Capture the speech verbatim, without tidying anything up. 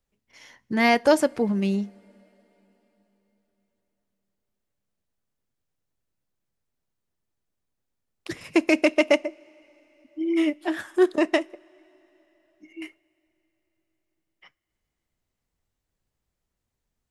Né? Torça por mim.